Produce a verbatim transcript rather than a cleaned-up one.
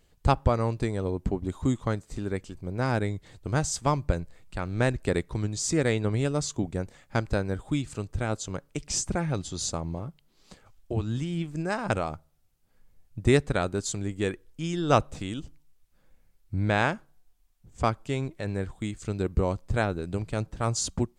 tappar någonting eller håller på att bli sjuk, har inte tillräckligt med näring. De här svampen kan märka det, kommunicera inom hela skogen, hämta energi från träd som är extra hälsosamma och livnära det trädet som ligger illa till med fucking energi från det bra trädet. De kan transportera